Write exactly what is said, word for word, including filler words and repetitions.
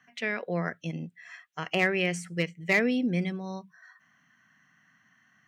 sector or in uh, areas with very minimal